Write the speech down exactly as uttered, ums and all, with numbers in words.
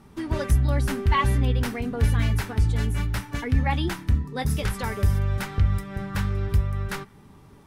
We will explore some fascinating rainbow science questions. Are you ready? Let's get started.